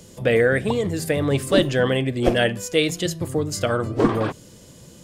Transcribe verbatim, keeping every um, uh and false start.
Bayer, he and his family fled Germany to the United States just before the start of World War Two.